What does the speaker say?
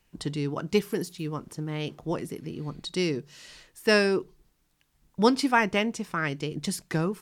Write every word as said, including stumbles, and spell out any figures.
to do? What difference do you want to make? What is it that you want to do? So once you've identified it, just go